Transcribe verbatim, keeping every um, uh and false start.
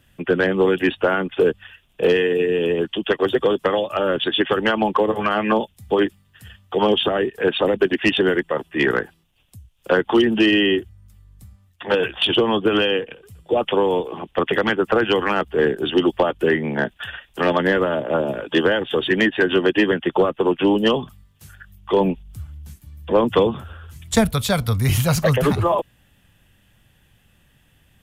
mantenendo le distanze e tutte queste cose, però eh, se ci fermiamo ancora un anno poi, come lo sai, eh, sarebbe difficile ripartire. Eh, quindi eh, ci sono delle quattro, praticamente tre giornate sviluppate in, in una maniera eh, diversa. Si inizia giovedì ventiquattro giugno con... Pronto? Certo, certo, ti ascolto. No.